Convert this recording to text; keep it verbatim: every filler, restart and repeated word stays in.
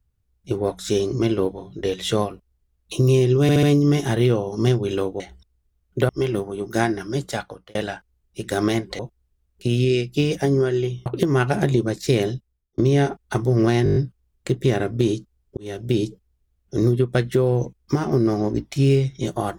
i wok ceng me lobo del col. Inge lweny me aryo me wi lobo dok me lobo Uganda me cako tela i gamente kiye ki anywali i mwaka alip acel mia abungwen ki pyera abic wi abic onuco pa jo ma onongo gitye i ot